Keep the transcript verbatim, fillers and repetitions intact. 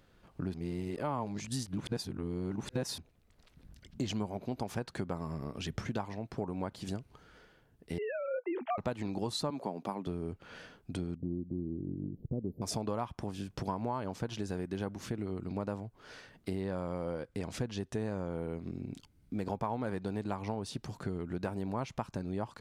le mais ah je dis Loufness le Loufness et je me rends compte en fait que ben j'ai plus d'argent pour le mois qui vient et, et on parle pas d'une grosse somme quoi, on parle de de de, de, de cinq cents dollars pour vivre pour un mois et en fait je les avais déjà bouffés le, le mois d'avant et euh, et en fait j'étais euh, mes grands-parents m'avaient donné de l'argent aussi pour que le dernier mois je parte à New York